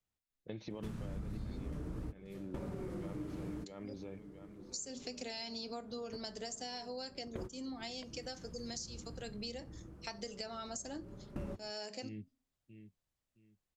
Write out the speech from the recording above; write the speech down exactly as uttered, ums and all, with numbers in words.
انتي برضه في اعدادي كان يعني ايه اليوم بيبقى عامل ازاي بيبقى عامل ازاي؟ نفس الفكرة يعني برضو المدرسة هو كان روتين معين كده فضل ماشي فترة كبيرة لحد الجامعة مثلا. فكان امم